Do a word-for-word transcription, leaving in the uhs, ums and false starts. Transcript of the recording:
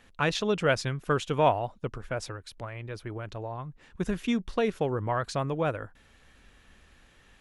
"I shall address him first of all," the professor explained as we went along, with a few playful remarks on the weather.